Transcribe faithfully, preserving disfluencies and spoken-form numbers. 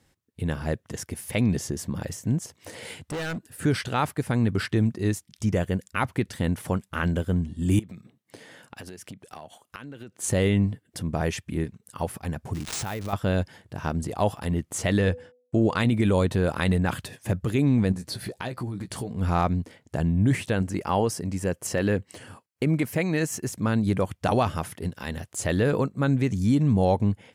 innerhalb des Gefängnisses meistens, der für Strafgefangene bestimmt ist, die darin abgetrennt von anderen leben. Also es gibt auch andere Zellen, zum Beispiel auf einer Polizeiwache, da haben sie auch eine Zelle, wo einige Leute eine Nacht verbringen, wenn sie zu viel Alkohol getrunken haben, dann nüchtern sie aus in dieser Zelle. Im Gefängnis ist man jedoch dauerhaft in einer Zelle und man wird jeden Morgen